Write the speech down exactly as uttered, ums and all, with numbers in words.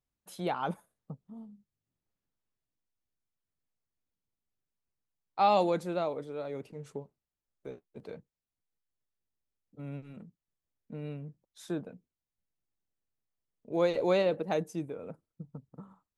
剔牙的。哦，我知道，我知道，有听说。对对对。嗯嗯，是的，我也我也不太记得了。